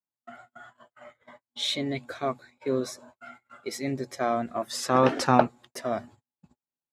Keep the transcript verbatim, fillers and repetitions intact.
Shinnecock Hills is in the Town of Southampton.